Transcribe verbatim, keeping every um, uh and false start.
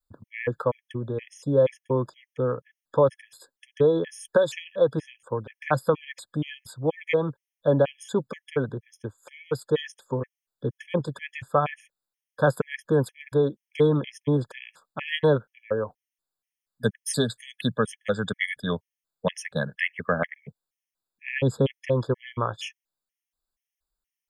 Welcome to the C I Goalkeeper podcast. Today, a special episode for the customer experience wargame, and I'm super thrilled because the first guest for the twenty twenty-five customer experience game is Neil Toth. Neil, how are you? It's a super pleasure to be with you once again. Thank you for having me. I say thank you very much.